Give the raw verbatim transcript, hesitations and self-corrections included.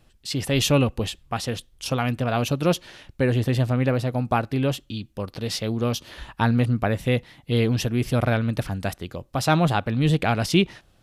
Si estáis solos, pues va a ser solamente para vosotros, pero si estáis en familia vais a compartirlos y por tres euros al mes me parece eh, un servicio realmente fantástico. Pasamos a Apple Music, ahora sí.